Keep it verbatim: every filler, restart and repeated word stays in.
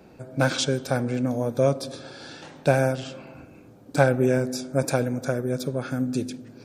نقش تمرین و عادات در تربیت و تعلیم و تربیت رو با هم دیدیم.